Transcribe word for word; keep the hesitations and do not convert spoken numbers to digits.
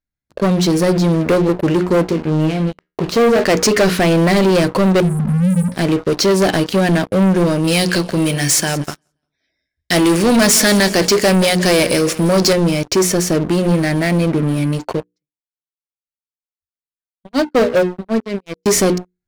kuwa mchezaji mdogo kuliko wote duniani kucheza katika fainali ya kombe alipocheza akiwa na umri wa miaka kumi na saba. Alivuma sana katika miaka ya elfu moja mia tisa sabini na nane duniani kote. Mwaka elfu moja mia tisa